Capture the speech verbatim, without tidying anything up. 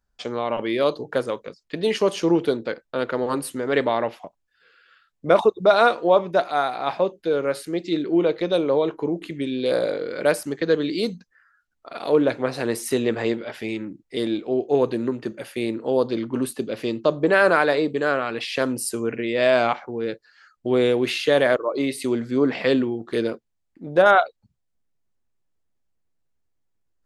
عشان العربيات وكذا وكذا. تديني شويه شروط انت، انا كمهندس معماري بعرفها. باخد بقى وابدا أ- احط رسمتي الاولى كده، اللي هو الكروكي بالرسم كده بالايد. اقول لك مثلا السلم هيبقى فين، ال- اوض النوم تبقى فين، اوض الجلوس تبقى فين. طب بناء على ايه؟ بناء على الشمس والرياح و... و... والشارع الرئيسي والفيو الحلو وكده. ده